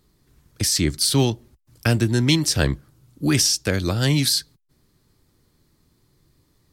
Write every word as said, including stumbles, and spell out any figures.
a saved soul, and in the meantime waste their lives.